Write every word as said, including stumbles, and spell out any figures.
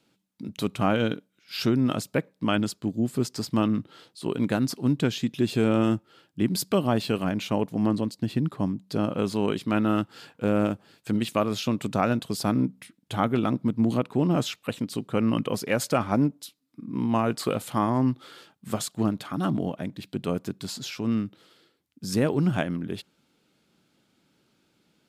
total schönen Aspekt meines Berufes, dass man so in ganz unterschiedliche Lebensbereiche reinschaut, wo man sonst nicht hinkommt. Ja, also ich meine, äh, für mich war das schon total interessant, tagelang mit Murat Kurnaz sprechen zu können und aus erster Hand mal zu erfahren, was Guantanamo eigentlich bedeutet. Das ist schon sehr unheimlich.